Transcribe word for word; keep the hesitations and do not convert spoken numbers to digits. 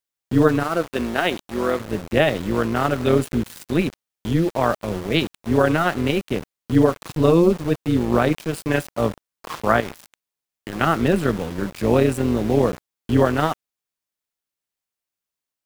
You are not of the night, you are of the day. You are not of those who sleep, you are awake. You are not naked, you are clothed with the righteousness of Christ. You're not miserable, your joy is in the Lord. You are not